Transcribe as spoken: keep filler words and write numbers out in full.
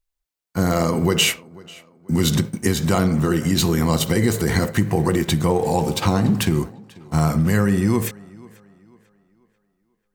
uh, which was is done very easily in Las Vegas. They have people ready to go all the time to uh, marry you if